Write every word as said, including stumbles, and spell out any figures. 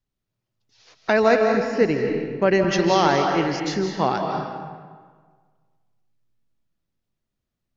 I like the city, but in July it is too hot.